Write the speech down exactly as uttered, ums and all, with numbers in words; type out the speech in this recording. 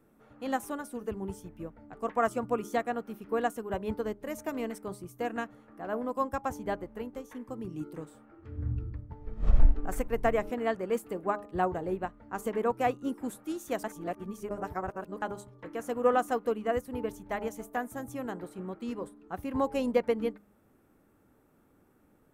En la zona sur del municipio, la corporación policíaca notificó el aseguramiento de tres camiones con cisterna, cada uno con capacidad de treinta y cinco mil litros. La secretaria general del Estehuac, Laura Leiva, aseveró que hay injusticias y la que aseguró las autoridades universitarias están sancionando sin motivos. Afirmó que independientemente